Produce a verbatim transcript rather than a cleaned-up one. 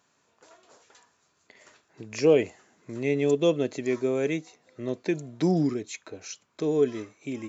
джой мне неудобно тебе говорить но ты дурочка что ли или